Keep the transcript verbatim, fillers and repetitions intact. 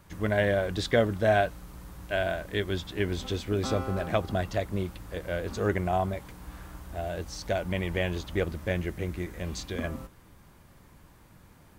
When I uh, discovered that, uh, it was it was just really something that helped my technique. Uh, it's ergonomic. Uh, it's got many advantages to be able to bend your pinky and stand.